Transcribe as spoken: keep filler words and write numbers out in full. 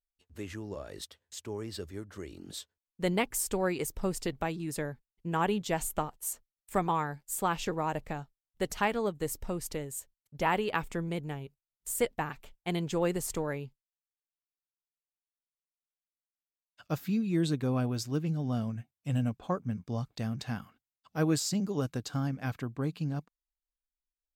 Visualized stories of your dreams. The next story is posted by user Naughty Jess Thoughts from r slash erotica. The title of this post is Daddy After Midnight. Sit back and enjoy the story. A few years ago, I was living alone in an apartment block downtown. I was single at the time after breaking up